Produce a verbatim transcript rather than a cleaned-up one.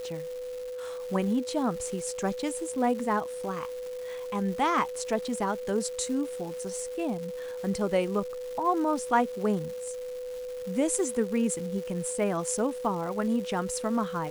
picture. When he jumps, he stretches his legs out flat, and that stretches out those two folds of skin until they look almost like wings. This is the reason he can sail so far when he jumps from a high